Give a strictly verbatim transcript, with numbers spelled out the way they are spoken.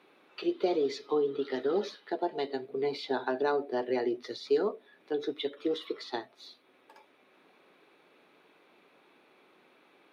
Criteris o indicadors que permeten conèixer el grau de realització dels objectius fixats.